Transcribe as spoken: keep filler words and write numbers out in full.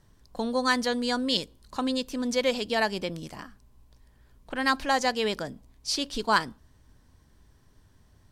공공안전 위험 및 커뮤니티 문제를 해결하게 됩니다. 코로나 플라자 계획은 시 기관,